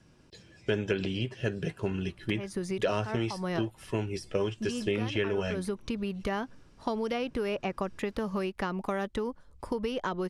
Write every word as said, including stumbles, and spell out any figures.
When the lead had become liquid, Artemis took from his pouch the strange yellow egg. প্ৰযুক্তিবিদ্যা সমুদায়টোৱে একত্ৰিত হৈ কাম কৰাটো খুবেই আৱশ্যক